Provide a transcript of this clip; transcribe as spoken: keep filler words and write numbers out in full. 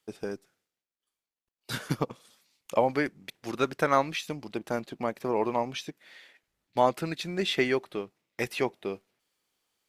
Evet, evet. Ama böyle, burada bir tane almıştım. Burada bir tane Türk marketi var. Oradan almıştık. Mantının içinde şey yoktu. Et yoktu.